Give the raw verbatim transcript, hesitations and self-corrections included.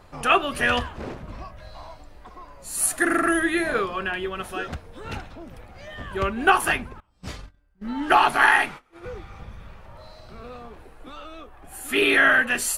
Double kill! Screw you! Oh, now you want to fight? You're nothing! Nothing! Fear the